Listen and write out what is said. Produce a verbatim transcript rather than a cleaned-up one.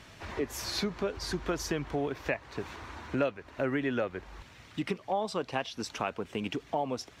It's super, super simple, effective. Love it. I really love it. You can also attach this tripod thingy to almost